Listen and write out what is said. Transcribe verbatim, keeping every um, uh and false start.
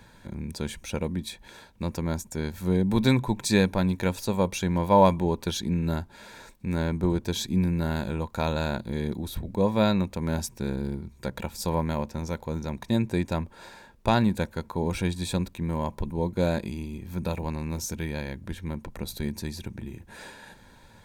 coś przerobić. Natomiast w budynku, gdzie pani Krawcowa przejmowała, było też inne, były też inne lokale usługowe, natomiast ta Krawcowa miała ten zakład zamknięty i tam pani taka koło sześćdziesiątki myła podłogę i wydarła na nas ryja, jakbyśmy po prostu jej coś zrobili.